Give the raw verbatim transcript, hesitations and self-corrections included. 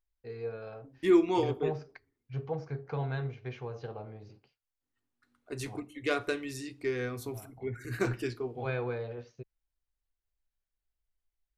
Et, euh, Vie ou et mort, je en fait. pense que, je pense que quand même, je vais choisir la musique. Ah, du coup, Ouais, tu gardes ta musique, euh, on s'en ouais, fout. ouais, Ok, je comprends. ouais, ouais, c'est